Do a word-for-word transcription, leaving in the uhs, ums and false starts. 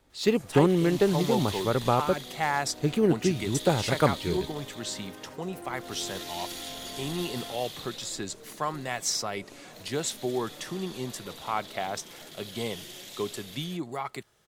صرف دۄن مِنٹن ہٕنٛدِ مشورٕ باپتھ ہیٚکِو نہٕ تُہۍ یوٗتاہ رقم چٲرِتھ۔ Any and all purchases from that site just for tuning into the podcast. Again, go to the Rocket